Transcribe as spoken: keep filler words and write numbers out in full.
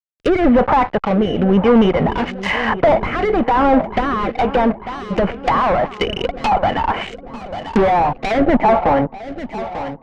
it is a practical need. We do need enough. But how do they balance that against the fallacy of enough? Yeah, that is a tough one. That is a tough one.